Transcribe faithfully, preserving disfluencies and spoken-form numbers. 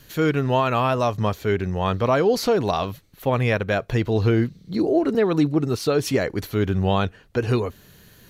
Food and wine, I love my food and wine, but I also love finding out about people who you ordinarily wouldn't associate with food and wine, but who are